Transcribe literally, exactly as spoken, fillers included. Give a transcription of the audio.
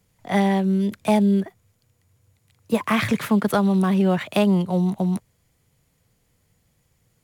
Um, en ja, eigenlijk vond ik het allemaal maar heel erg eng om... om